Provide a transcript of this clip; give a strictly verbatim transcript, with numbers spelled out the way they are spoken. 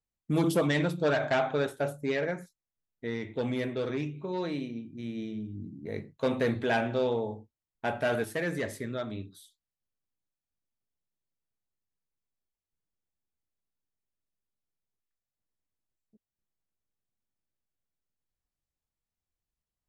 mucho menos por acá, por estas tierras, eh, comiendo rico y, y eh, contemplando atardeceres y haciendo amigos.